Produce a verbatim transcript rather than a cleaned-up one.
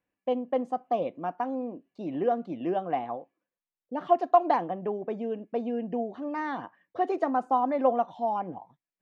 เป็นเป็นสเตจมาตั้งกี่เรื่องกี่เรื่องแล้วแล้วเขาจะต้องแบ่งกันดูไปยืนไปยืนดูข้างหน้าเพื่อที่จะมาซ้อมในโรงละครเหรอ